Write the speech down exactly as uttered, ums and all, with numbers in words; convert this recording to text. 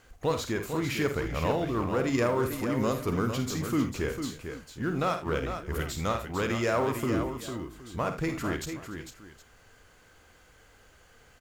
Plus, get free shipping on all their Ready Hour three-month emergency food kits. You're not ready if it's not Ready Hour food. My Patriots.